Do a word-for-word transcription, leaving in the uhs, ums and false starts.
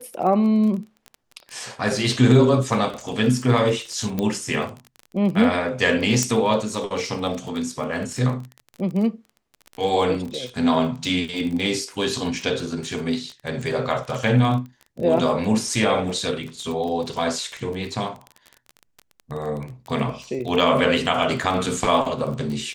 Ähm, also ich gehöre, von der Provinz gehöre ich zu Murcia. Mhm. Äh, der nächste Ort ist aber schon dann Provinz Valencia. Mhm. Und Richtig. genau, die nächstgrößeren Städte sind für mich entweder Cartagena ja. oder Murcia. Murcia liegt so dreißig Kilometer. Äh, genau. Verstehe. Oder wenn ich nach Alicante fahre, dann bin ich